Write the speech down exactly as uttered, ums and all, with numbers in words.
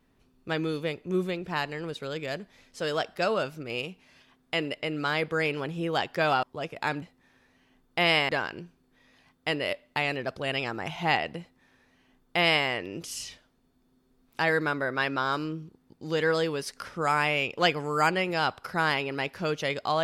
My moving moving pattern was really good. So he let go of me. And in my brain, when he let go, I was like, I'm and done. And it, I ended up landing on my head. And I remember my mom literally was crying, like running up, crying. And my coach, I all I